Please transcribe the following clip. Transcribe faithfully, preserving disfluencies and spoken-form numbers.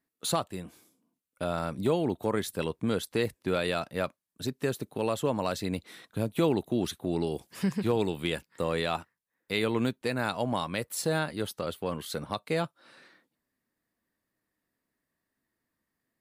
saatiin ää, joulukoristelut myös tehtyä ja, ja sitten tietysti kun ollaan suomalaisia, niin kyllä joulukuusi kuuluu joulunviettoon ja ei ollut nyt enää omaa metsää, josta olisi voinut sen hakea.